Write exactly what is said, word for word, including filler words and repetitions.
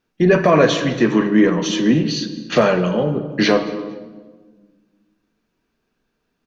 Il a par la suite évolué en Suisse, Finlande, Japon.